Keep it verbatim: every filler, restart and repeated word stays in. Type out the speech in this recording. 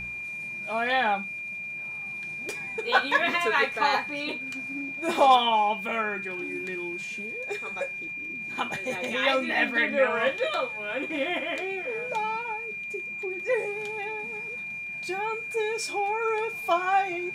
Oh yeah. Did you have my coffee? Oh, Virgil, you little shit. How about Kiki? How about He'll never know the original one. Light within, Jantis horrifying